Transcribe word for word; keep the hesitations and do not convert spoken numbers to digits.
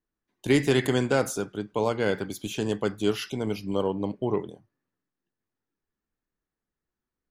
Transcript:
Третья рекомендация предполагает обеспечение поддержки на международном уровне.